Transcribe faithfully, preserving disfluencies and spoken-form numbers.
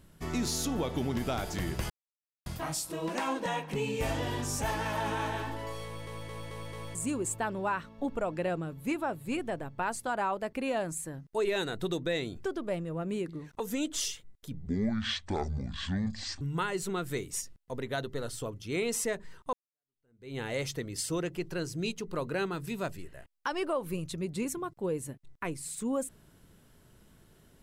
e sua comunidade. Pastoral da Criança. Brasil, está no ar o programa Viva a Vida da Pastoral da Criança. Oi, Ana, tudo bem? Tudo bem, meu amigo. Ouvinte, que bom estarmos juntos mais uma vez. Obrigado pela sua audiência. Obrigado também a esta emissora que transmite o programa Viva a Vida. Amigo ouvinte, me diz uma coisa. As suas